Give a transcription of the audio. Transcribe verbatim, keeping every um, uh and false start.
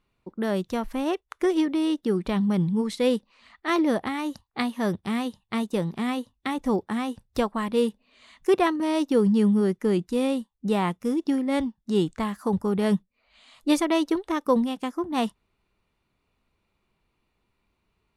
Cuộc đời cho phép, cứ yêu đi dù rằng mình ngu si. Ai lừa ai, ai hờn ai, ai giận ai, ai thù ai, cho qua đi. Cứ đam mê dù nhiều người cười chê, và cứ vui lên vì ta không cô đơn. Và sau đây chúng ta cùng nghe ca khúc này.